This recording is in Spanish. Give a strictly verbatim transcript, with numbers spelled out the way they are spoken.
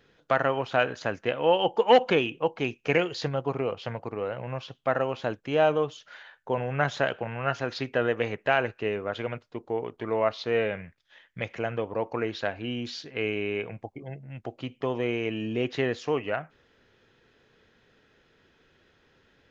Espárragos sal, salteados. Ok, ok, creo, se me ocurrió, se me ocurrió, ¿eh? Unos espárragos salteados con una, sa- con una salsita de vegetales que básicamente tú, co- tú lo haces mezclando brócoli, ajís, eh, un, poqui- un, un poquito de leche de soya.